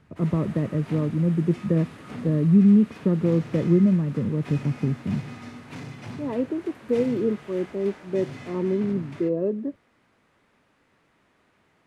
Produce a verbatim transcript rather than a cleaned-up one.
about that as well, you know, the, the, the unique struggles that women migrant workers are facing. Yeah, I think it's very important that um, we build